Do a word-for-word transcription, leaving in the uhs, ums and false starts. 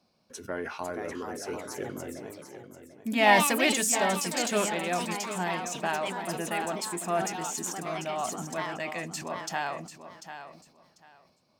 It's a very high romantic. Yeah, so we're just starting to talk really on with clients about whether they want to be part of this system or not, and whether they're going to opt out.